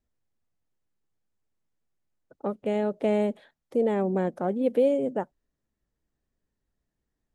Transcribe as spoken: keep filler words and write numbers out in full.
Ok ok, khi nào mà có dịp ấy đặt